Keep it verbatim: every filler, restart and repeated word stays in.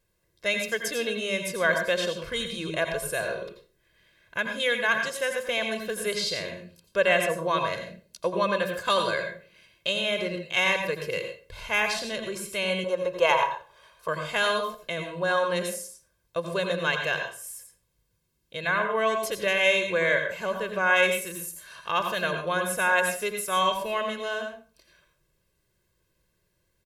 Thanks for tuning in to our special preview episode. I'm here not just as a family physician, but as a woman, a woman of color, and an advocate passionately standing in the gap for health and wellness of women like us. In our world today, where health advice is often a one-size-fits-all formula,